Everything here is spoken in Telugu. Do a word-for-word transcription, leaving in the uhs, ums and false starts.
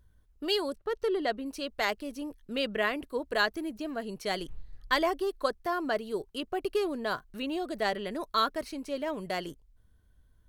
మీ ఉత్పత్తులు లభించే ప్యాకేజింగ్ మీ బ్రాండ్కు ప్రాతినిధ్యం వహించాలి, అలాగే కొత్త మరియు ఇప్పటికే ఉన్న వినియోగదారులను ఆకర్షించేలా ఉండాలి.